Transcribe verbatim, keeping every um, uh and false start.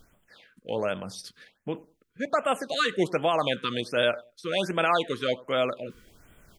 olemassa. Mutta hypätään sitten aikuisten valmentamiseen. Sun ensimmäinen aikuisjoukko